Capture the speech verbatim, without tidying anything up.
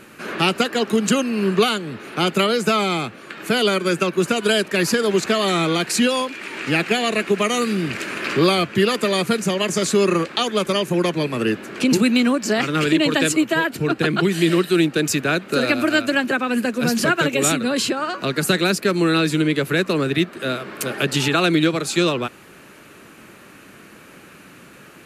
Ataca el conjunt blanc a través de Feller des del costat dret. Caicedo buscava l'acció i acaba recuperant la pilota a la defensa. El Barça surt out lateral favorable al Madrid. Quins vuit minuts, eh? Quina dir, intensitat. Portem, portem vuit minuts d'una intensitat... Uh, que hem portat un entrepà abans de començar, perquè si no això... El que està clar és que amb una anàlisi una mica fred, el Madrid uh, exigirà la millor versió del Barça.